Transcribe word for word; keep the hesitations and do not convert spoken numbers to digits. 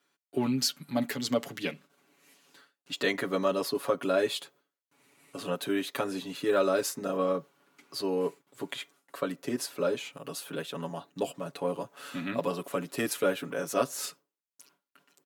und man könnte es mal probieren. Ich denke, wenn man das so vergleicht, also natürlich kann sich nicht jeder leisten, aber so wirklich Qualitätsfleisch, das ist vielleicht auch nochmal noch mal teurer, mhm. aber so Qualitätsfleisch und Ersatz